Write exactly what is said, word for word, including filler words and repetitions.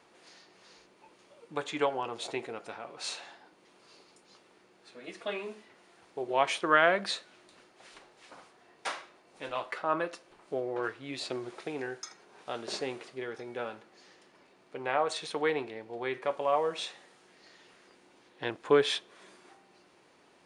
but you don't want them stinking up the house. So he's clean. We'll wash the rags, and I'll Comet or use some cleaner on the sink to get everything done. But now it's just a waiting game. We'll wait a couple hours and push